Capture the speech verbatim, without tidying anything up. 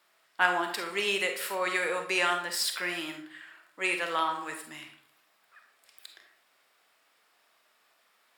I want to read it for you. It will be on the screen. Read along with me.